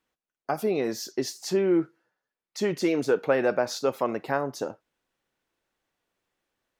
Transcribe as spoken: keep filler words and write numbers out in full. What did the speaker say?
I think it's it's two two teams that play their best stuff on the counter.